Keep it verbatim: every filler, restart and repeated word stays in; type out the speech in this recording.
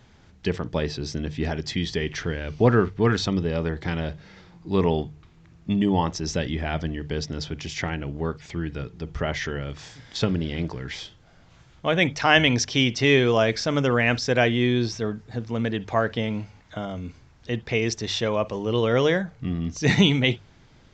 different places than if you had a Tuesday trip? What are what are some of the other kind of little nuances that you have in your business with just trying to work through the, the pressure of so many anglers? Well, I think timing's key too. Like some of the ramps that I use, they have limited parking. Um, it pays to show up a little earlier. Mm. So you make